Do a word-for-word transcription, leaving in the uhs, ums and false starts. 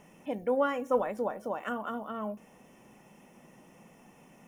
เห็นด้วยสวยสวยสวยเอาเอาเอา